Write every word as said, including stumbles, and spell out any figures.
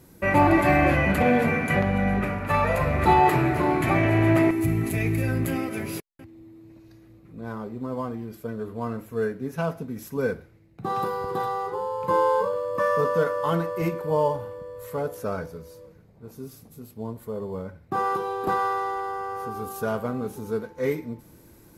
Now, you might want to use fingers one and three. These have to be slid. But they're unequal fret sizes. This is just one fret away. This is a seven, this is an eight, and